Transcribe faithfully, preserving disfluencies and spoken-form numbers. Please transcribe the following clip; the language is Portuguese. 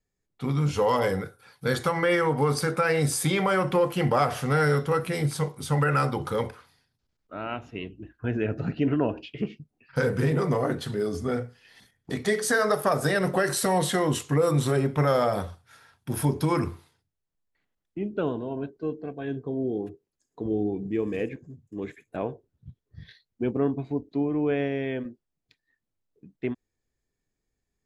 Tudo jóia, né? Nós estamos meio. Você está em cima e eu estou aqui embaixo, né? Eu estou aqui em São São Bernardo do Campo. Ah, sim. Pois é, eu tô aqui no norte. É bem no norte mesmo, né? E o que que você anda fazendo? Quais que são os seus planos aí para o futuro? Então, normalmente estou trabalhando como, como biomédico no hospital. Meu plano para o futuro é ter